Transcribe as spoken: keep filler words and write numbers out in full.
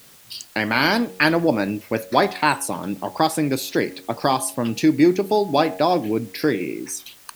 A man and a woman with white hats on are crossing the street across from two beautiful white dogwood trees.